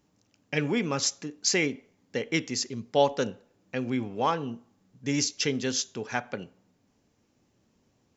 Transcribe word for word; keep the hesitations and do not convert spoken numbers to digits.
And we must say that it is important and we want these changes to happen.